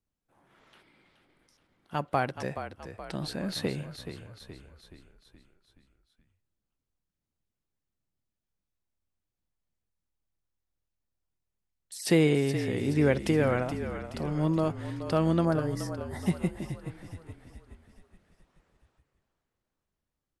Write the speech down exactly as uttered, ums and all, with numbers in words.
Aparte. Entonces, sí. Sí, sí, y divertido, ¿verdad? Todo el mundo, todo el mundo me lo dice.